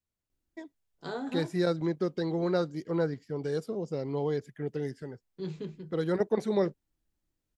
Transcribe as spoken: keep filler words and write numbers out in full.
Que sí admito, tengo una, una adicción de eso, o sea, no voy a decir que no tengo adicciones, pero yo no consumo alcohol